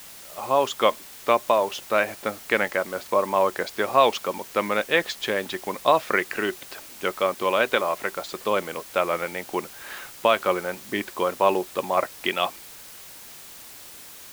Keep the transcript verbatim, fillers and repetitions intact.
hauska tapaus, tai eihän kenenkään mielestä varmaan oikeasti ole hauska, mutta tämmöinen exchange kuin AfriCrypt, joka on tuolla Etelä-Afrikassa toiminut tällainen niin kuin paikallinen bitcoin-valuuttamarkkina.